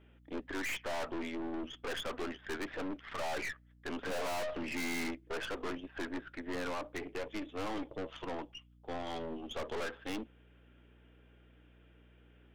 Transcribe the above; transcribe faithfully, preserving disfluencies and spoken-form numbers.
entre o Estado e os prestadores de serviço é muito frágil. Temos relatos de prestadores de serviço que vieram a perder a visão em confronto com os adolescentes